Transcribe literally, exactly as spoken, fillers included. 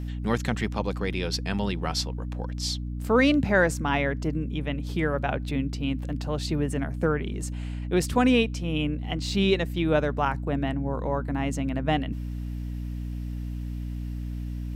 North Country Public Radio's Emily Russell reports. Farine Paris-Meyer didn't even hear about Juneteenth until she was in her thirties. It was twenty eighteen, and she and a few other black women were organizing an event in